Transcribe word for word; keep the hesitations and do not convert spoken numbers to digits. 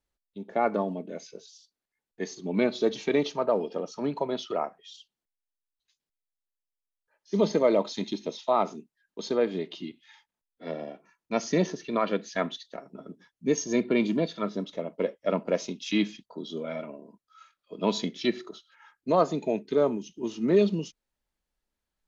em cada uma dessas, desses momentos é diferente uma da outra, elas são incomensuráveis. Se você vai olhar o que os cientistas fazem, você vai ver que é, nas ciências que nós já dissemos que tá, desses empreendimentos que nós dissemos que era pré, eram pré-científicos ou eram ou não científicos, nós encontramos os mesmos